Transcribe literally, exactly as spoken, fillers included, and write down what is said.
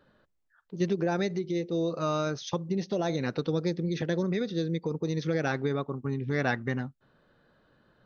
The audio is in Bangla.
যেহেতু গ্রামের দিকে তো আহ সব জিনিস তো লাগে না, তো তোমাকে তুমি কি সেটা কোনো ভেবেছো যে তুমি কোন কোন জিনিসগুলোকে রাখবে বা কোন কোন জিনিসগুলোকে রাখবে না?